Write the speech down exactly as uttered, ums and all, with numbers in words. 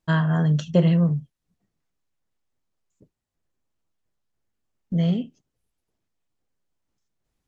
라는 기대를 해봅니다. 네.